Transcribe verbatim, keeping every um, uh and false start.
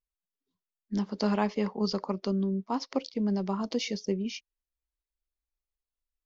На фотографіях у закордонному паспорті ми набагато щасливіші.